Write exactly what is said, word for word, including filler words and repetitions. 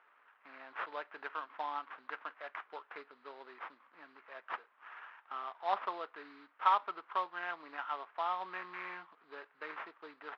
and select the different fonts and different export capabilities in, in the exit. Uh, also, at the top of the program, we now have a file menu that basically just